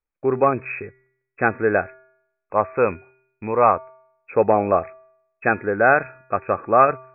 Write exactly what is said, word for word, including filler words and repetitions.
Qurban kişi, kəndlilər. Qasım, Murad, çobanlar. Kəndlilər, qaçaqlar,